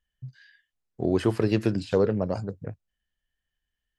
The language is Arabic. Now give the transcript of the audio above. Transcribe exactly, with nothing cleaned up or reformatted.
وشوف رغيف الشاورما لوحده.